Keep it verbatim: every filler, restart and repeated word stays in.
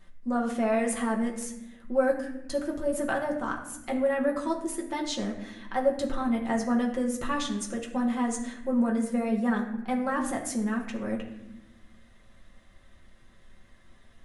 Love affairs, habits, work took the place of other thoughts, and when I recalled this adventure, I looked upon it as one of those passions which one has when one is very young, and laughs at soon afterward.